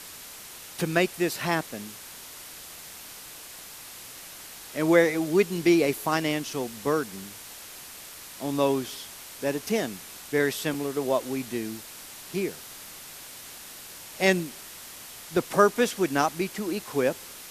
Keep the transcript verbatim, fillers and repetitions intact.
to make this happen, and where it wouldn't be a financial burden on those that attend, very similar to what we do here. And the purpose would not be to equip,